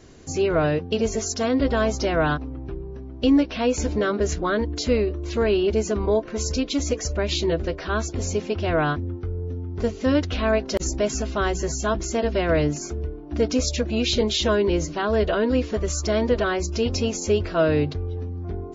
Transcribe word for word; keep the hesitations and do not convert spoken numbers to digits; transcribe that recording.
zero, it is a standardized error. In the case of numbers one, two, three, it is a more prestigious expression of the car-specific error. The third character specifies a subset of errors. The distribution shown is valid only for the standardized D T C code.